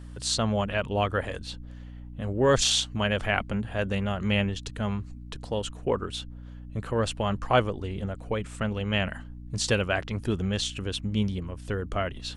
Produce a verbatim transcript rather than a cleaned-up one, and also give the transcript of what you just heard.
but somewhat at loggerheads, and worse might have happened had they not managed to come to close quarters and correspond privately in a quite friendly manner, instead of acting through the mischievous medium of third parties.